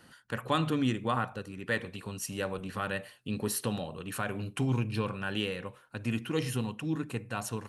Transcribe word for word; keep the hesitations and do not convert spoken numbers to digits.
Per quanto mi riguarda, ti ripeto, ti consigliavo di fare in questo modo, di fare un tour giornaliero. Addirittura ci sono tour che da sorpresa